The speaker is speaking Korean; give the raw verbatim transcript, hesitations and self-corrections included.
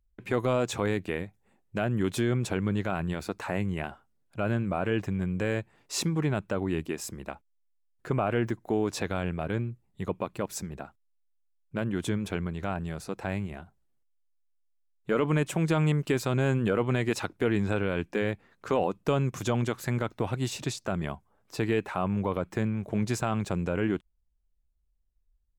대표가 저에게 난 요즘 젊은이가 아니어서 다행이야 라는 말을 듣는데 신물이 났다고 얘기했습니다. 그 말을 듣고 제가 할 말은 이것밖에 없습니다. 난 요즘 젊은이가 아니어서 다행이야. 여러분의 총장님께서는 여러분에게 작별 인사를 할 때 그 어떤 부정적 생각도 하기 싫으시다며 제게 다음과 같은 공지사항 전달을 요청합니다.